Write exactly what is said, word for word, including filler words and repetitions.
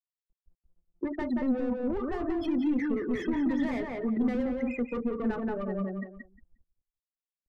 Słychać było głuche wycie wichru i szum drzew uginających się pod jego napływem.